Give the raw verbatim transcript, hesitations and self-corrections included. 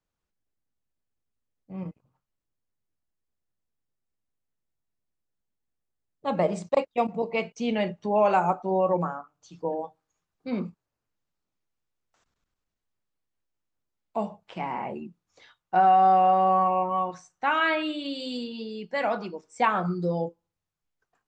Mm. Vabbè, rispecchia un pochettino il tuo lato romantico. Mm. Ok. Uh, stai però divorziando.